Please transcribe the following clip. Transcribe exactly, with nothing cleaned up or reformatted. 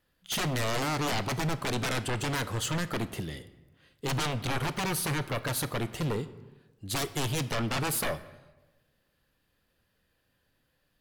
ଉଚ୍ଚ ନ୍ୟାୟାଳୟରେ ଆବେଦନ କରିବାର ଯୋଜନା ଘୋଷଣା କରିଥିଲେ ଏବଂ ଦୃଢ଼ତାର ସହ ପ୍ରକାଶ କରିଥିଲେ ଯେ ଏହି ଦଣ୍ଡାଦେଶ